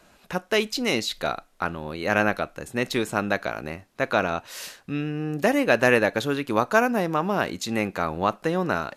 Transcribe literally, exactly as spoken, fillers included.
たったいちねんしかあのやらなかったですね。ちゅうさんだからね。だからうーん誰が誰だか正直わからないままいちねんかん終わったような